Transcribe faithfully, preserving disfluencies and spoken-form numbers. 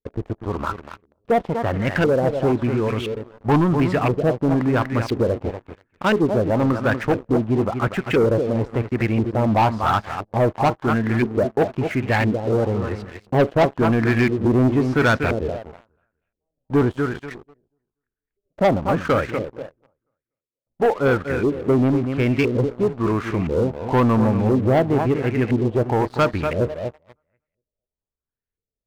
durmak. Gerçekten ne kadar az şey biliyoruz. Bunun bizi alçak gönüllü yapması gerekir. Ayrıca yanımızda çok bilgili ve açıkça öğretmen istekli bir insan varsa, alçak gönüllülük de o kişiden öğreniriz. Alçak gönüllülük birinci sıradadır. Dürüst. Tanımı şöyle. Bu övgü benim kendi eski duruşumu, konumumu yerle bir edebilecek olsa bile,